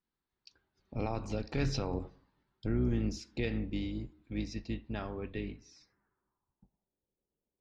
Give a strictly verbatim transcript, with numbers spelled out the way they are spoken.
Lhasa Castle ruins can be visited nowadays.